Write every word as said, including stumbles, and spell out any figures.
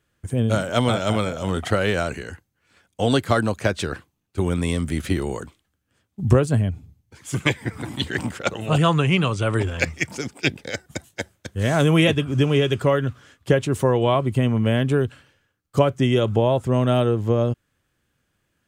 All right, I'm gonna I'm gonna I'm gonna try you out here. Only Cardinal catcher to win the M V P award. Bresnahan. You're incredible. Well, he'll know, he knows everything. Yeah, and then we had the then we had the Cardinal catcher for a while, became a manager, caught the uh, ball thrown out of uh,